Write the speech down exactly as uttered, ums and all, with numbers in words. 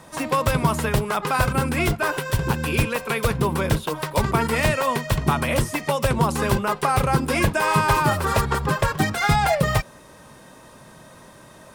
Si podemos hacer una parrandita, aquí le traigo estos versos, compañeros, a ver si podemos hacer una parrandita.